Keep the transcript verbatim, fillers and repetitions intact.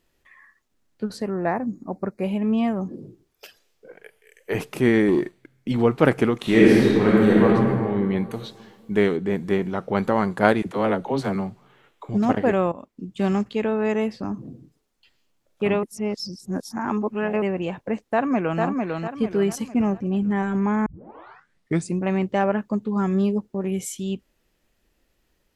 Tu celular, o porque es el miedo. Es que igual para qué lo quieres, se supone que ya conoces los movimientos de, de- de la cuenta bancaria y toda la cosa, ¿no? Como No, para que... pero yo no quiero ver eso. Quiero ver ese, esa hamburguesa, deberías prestármelo, ¿no? Si tú dices que no tienes nada más, que simplemente hablas con tus amigos, pobrecito.